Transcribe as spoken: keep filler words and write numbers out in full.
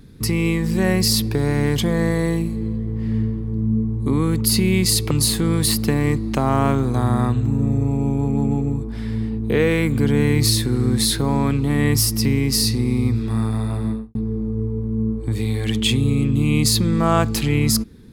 Te esperei, ucispan sustentalam, egresus honestissima, Virginis Matris